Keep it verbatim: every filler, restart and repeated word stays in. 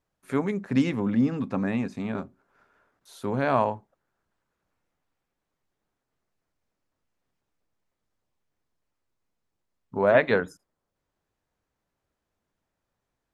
Filme incrível, lindo também, assim, ó, surreal. O Eggers?